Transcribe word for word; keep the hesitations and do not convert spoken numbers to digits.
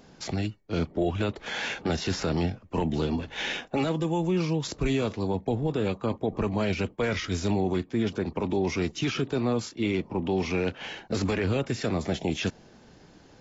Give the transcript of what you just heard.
погляд на ці самі проблеми. Навдивовижу сприятлива погода, яка попри майже перший зимовий тиждень продовжує тішити нас і продовжує зберігатися на значній частині